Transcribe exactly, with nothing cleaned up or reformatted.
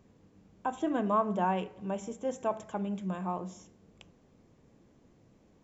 after my mom died my sister stopped coming to my house